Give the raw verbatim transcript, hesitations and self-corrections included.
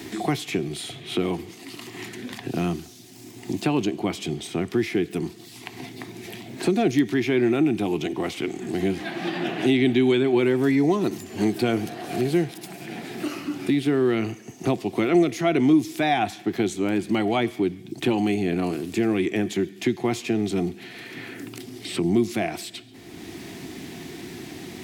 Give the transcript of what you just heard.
questions. So, um, intelligent questions. I appreciate them. Sometimes you appreciate an unintelligent question because you can do with it whatever you want. And uh, these are these are uh, helpful questions. I'm going to try to move fast because, as my wife would tell me, you know, generally answer two questions, and so move fast.